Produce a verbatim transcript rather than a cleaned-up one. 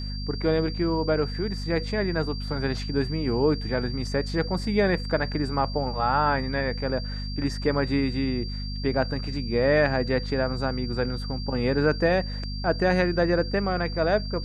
Porque eu lembro que o Battlefield você já tinha ali nas opções, acho que dois mil e oito, já dois mil e sete, você já conseguia, né, ficar naqueles mapas online, né, aquela, aquele esquema de, de, de pegar tanque de guerra, de atirar nos amigos ali, nos companheiros, até, até a realidade era até maior naquela época,